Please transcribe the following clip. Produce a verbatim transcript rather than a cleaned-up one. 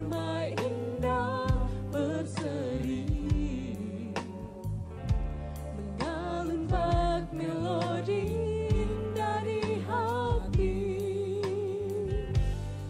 indah berseri, mengalun bak melodi indah di hati.